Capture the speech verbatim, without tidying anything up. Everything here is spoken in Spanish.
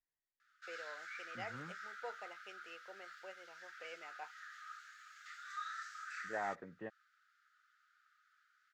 pero en general uh-huh. es muy poca la gente que come después de las dos pe eme acá. Ya, te entiendo.